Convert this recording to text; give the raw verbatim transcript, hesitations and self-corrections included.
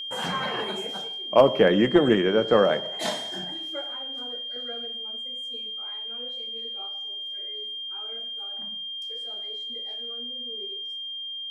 Okay, you can read it. That's all right. For I am not, or Romans one sixteen, for I am not ashamed of the gospel, for it is the power of God for salvation to everyone who believes,